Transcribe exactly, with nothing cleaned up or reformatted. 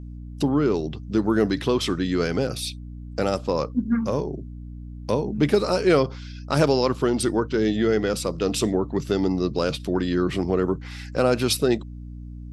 thrilled that we're going to be closer to U A M S. And I thought, mm-hmm. oh, oh, because I, you know, I have a lot of friends that worked at U A M S. I've done some work with them in the last forty years and whatever. And I just think,